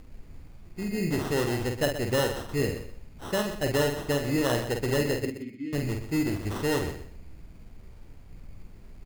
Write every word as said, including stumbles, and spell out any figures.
Eating disorders affect adults too. Some adults don't realize that the way that they eat and this food is disordered.